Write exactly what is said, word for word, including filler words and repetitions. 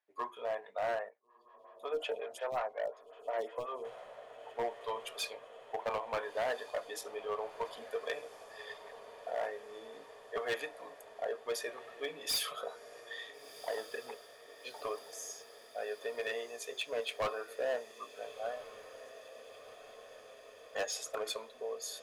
Brooklyn Nine-Nine, tudo eu tinha, eu tinha largado. Aí quando voltou, tipo assim, um pouco a normalidade, a cabeça melhorou um pouquinho também, né? Aí eu revi tudo. Aí eu comecei do, do início. Aí eu terminei de todas. Aí eu terminei recentemente Modern Family, Brooklyn Nine-Nine. Essas também são muito boas.